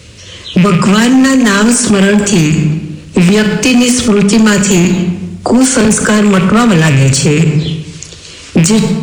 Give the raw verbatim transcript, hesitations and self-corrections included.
ભગવાનના નામ સ્મરણથી વ્યક્તિની સ્મૃતિમાંથી કુસંસ્કાર મટવા લાગે છે. જે